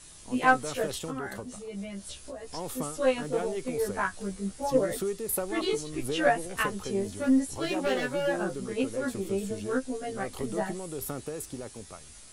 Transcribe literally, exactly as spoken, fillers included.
en termes d'inflation d'autres part. Enfin, un dernier conseil. Si vous souhaitez savoir comment nous élaborons cette prévision, regardez la vidéo de mes collègues sur ce sujet, notre document de synthèse qui l'accompagne.